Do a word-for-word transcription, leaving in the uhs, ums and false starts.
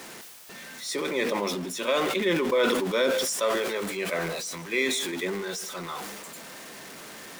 Сегодня это может быть Иран или любая другая представленная в Генеральной Ассамблее суверенная страна.